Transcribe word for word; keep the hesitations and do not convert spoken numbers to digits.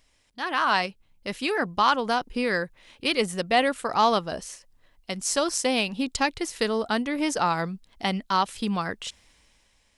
Not I. If you are bottled up here, it is the better for all of us." And so saying, he tucked his fiddle under his arm, and off he marched.